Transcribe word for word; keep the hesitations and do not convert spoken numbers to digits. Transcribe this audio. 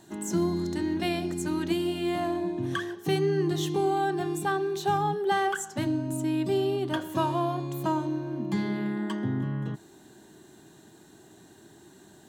Such den Weg zu dir, finde Spuren im Sand, schon bläst Wind sie wieder fort von mir.